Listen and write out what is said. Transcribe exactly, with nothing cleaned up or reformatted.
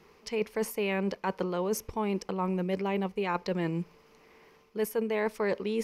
Rotate for sand at the lowest point along the midline of the abdomen. Listen there for at least